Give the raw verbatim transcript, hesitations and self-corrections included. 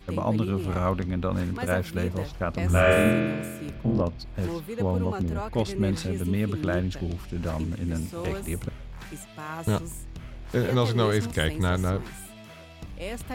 hebben andere verhoudingen dan in het bedrijfsleven als het gaat om leiding. Omdat het gewoon wat meer kost. Mensen hebben meer begeleidingsbehoeften dan in een regulier bedrijf. Ja. En als ik nou even kijk naar... naar